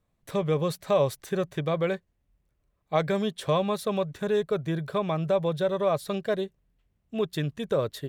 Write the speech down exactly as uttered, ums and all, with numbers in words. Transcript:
ଅର୍ଥବ୍ୟବସ୍ଥା ଅସ୍ଥିର ଥିବାବେଳେ, ଆଗାମୀ ଛଅ ମାସ ମଧ୍ୟରେ ଏକ ଦୀର୍ଘ ମାନ୍ଦା ବଜାରର ଆଶଙ୍କାରେ ମୁଁ ଚିନ୍ତିତ ଅଛି।